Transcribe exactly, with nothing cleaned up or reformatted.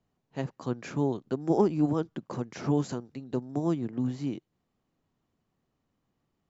have control. The more you want to control something, the more you lose it.